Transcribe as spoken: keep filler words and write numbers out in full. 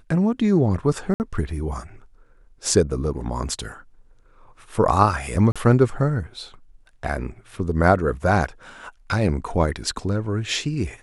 "And what do you want with her, pretty one?" said the little monster. "For I am a friend of hers, and for the matter of that, I am quite as clever as she